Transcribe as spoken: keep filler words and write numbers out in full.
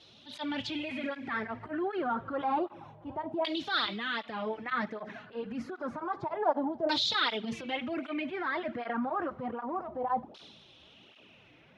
San Marcellese lontano, a colui o a colei che tanti anni fa, nata o nato e vissuto a San Marcello, ha dovuto lasciare questo bel borgo medievale per amore o per lavoro o per altri